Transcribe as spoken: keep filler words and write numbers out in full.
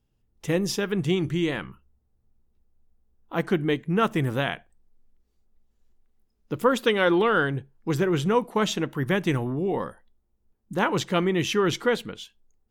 ten seventeen p.m. I could make nothing of that. The first thing I learned was that it was no question of preventing a war. That was coming as sure as Christmas.